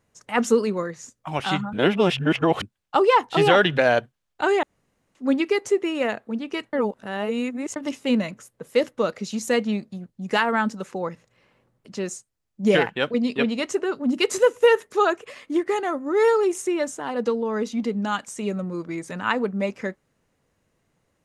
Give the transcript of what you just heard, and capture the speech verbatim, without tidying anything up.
absolutely worse. Oh, she uh-huh. there's no Oh yeah, she's oh, yeah. already bad. Oh yeah. When you get to the uh, when you get to uh, these are the Phoenix, the fifth book, because you said you, you you got around to the fourth. Just yeah. Sure, yep, when you yep. when you get to the when you get to the fifth book, you're gonna really see a side of Dolores you did not see in the movies, and I would make her